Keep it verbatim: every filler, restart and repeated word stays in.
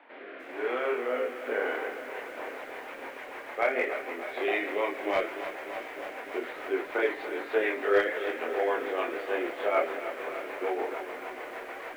Funny, see, one was they're facing the same direction, the horns on the same side of the door.